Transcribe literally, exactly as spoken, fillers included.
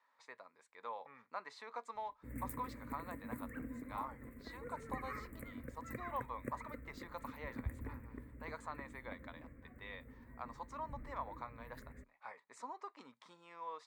してたんですけど、うん、なんで就活もマスコミしか考えてなかったんですが、はい、就活と同じ時期に卒業論文、マスコミって就活早いじゃないですか、うん、大学さんねん生ぐらいからやってて、あの卒論のテーマも考え出したんですね、はい、でその時に金融を